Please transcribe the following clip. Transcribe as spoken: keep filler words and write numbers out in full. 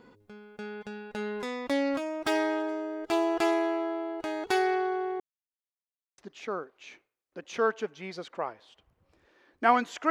The church, the church of Jesus Christ. Now in Scripture,